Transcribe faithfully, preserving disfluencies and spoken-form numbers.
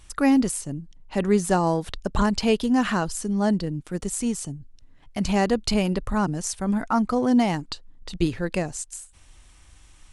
Grandison had resolved upon taking a house in London for the season, and had obtained a promise from her uncle and aunt to be her guests.